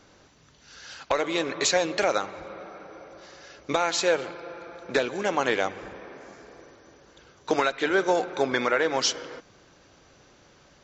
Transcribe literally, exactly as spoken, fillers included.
Ahora bien, esa entrada va a ser, de alguna manera, como la que luego conmemoraremos